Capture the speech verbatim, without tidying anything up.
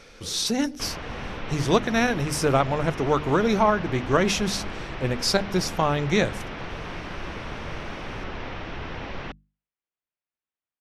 Since he's looking at it and he said, I'm going to have to work really hard to be gracious and accept this fine gift.